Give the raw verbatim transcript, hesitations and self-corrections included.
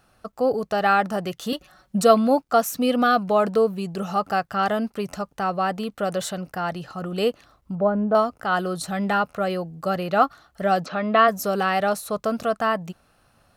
को उत्तरार्धदेखि जम्मू कश्मीरमा बढ्दो विद्रोहका कारण पृथकतावादी प्रदर्शनकारीहरूले बन्द, कालो झन्डा प्रयोग गरेर र झन्डा जलाएर स्वतन्त्रता दिवस